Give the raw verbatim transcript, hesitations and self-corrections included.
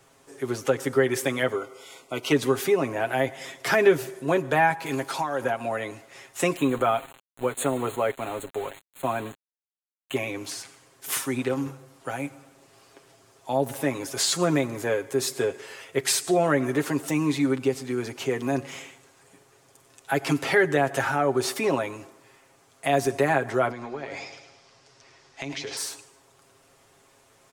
It was like the greatest thing ever. My kids were feeling that. I kind of went back in the car that morning thinking about what summer was like when I was a boy. Fun, games, freedom, right? All the things, the swimming, the this, the exploring, the different things you would get to do as a kid. And then I compared that to how I was feeling as a dad driving away. Anxious.